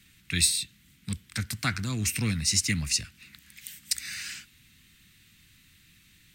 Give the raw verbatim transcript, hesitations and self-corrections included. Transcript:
То есть вот как-то так, да, устроена система вся.